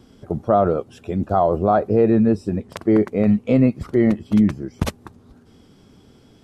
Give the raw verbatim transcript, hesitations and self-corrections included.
products can cause lightheadedness in, in inexperienced users.